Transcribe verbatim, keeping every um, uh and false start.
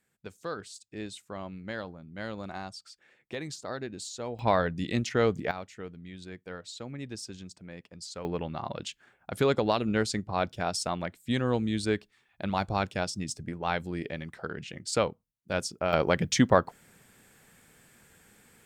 The first is from Marilyn. Marilyn asks, getting started is so hard. The intro, the outro, the music, there are so many decisions to make and so little knowledge. I feel like a lot of nursing podcasts sound like funeral music, and my podcast needs to be lively and encouraging. So that's uh, like a two-part